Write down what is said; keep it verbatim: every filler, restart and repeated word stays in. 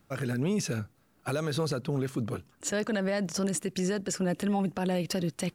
soir et la nuit, ça, à la maison, ça tourne le football. C'est vrai qu'on avait hâte de tourner cet épisode parce qu'on a tellement envie de parler avec toi de tech.